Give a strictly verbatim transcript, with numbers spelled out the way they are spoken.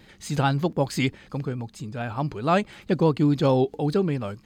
斯坦福博士，咁佢目前就係坎培拉一個叫做澳洲未來